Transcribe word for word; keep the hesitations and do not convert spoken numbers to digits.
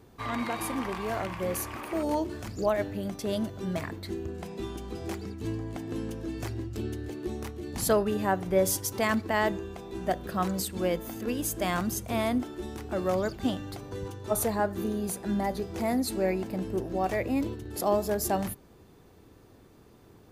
Unboxing video of this cool water painting mat. So we have this stamp pad that comes with three stamps and a roller paint. Also have these magic pens where you can put water in. There's also some